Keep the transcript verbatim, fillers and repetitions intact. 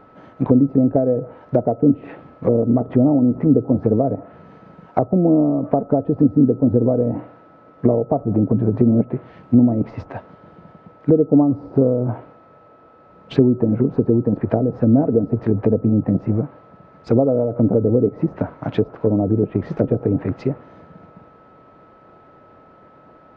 în condițiile în care, dacă atunci mă acționa un instinct de conservare, acum parcă acest instinct de conservare la o parte din concetățenii noștri nu mai există. Le recomand să se uite în jur, să se uite în spitale, să meargă în secțiile de terapie intensivă, să vadă dacă într-adevăr există acest coronavirus și există această infecție.